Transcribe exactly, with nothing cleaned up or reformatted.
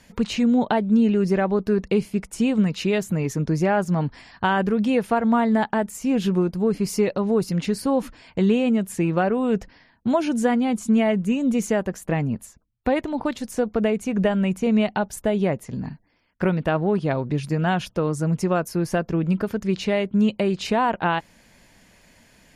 Почему одни люди работают эффективно, честно и с энтузиазмом, а другие формально отсиживают в офисе восемь часов, ленятся и воруют, может занять не один десяток страниц. Поэтому хочется подойти к данной теме обстоятельно. Кроме того, я убеждена, что за мотивацию сотрудников отвечает не эйч ар, а